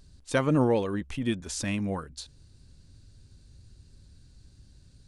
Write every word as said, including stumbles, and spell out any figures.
Savonarola repeated the same words.